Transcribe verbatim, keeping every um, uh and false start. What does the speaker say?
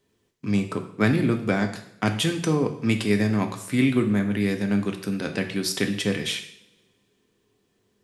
మీకు when you look back 'అర్జున్‌తో' మీకేదైనా ఒక ఫీల్ గుడ్ మెమరీ ఏదైనా గుర్తుందా దట్ యూ స్టిల్ చెరిష్?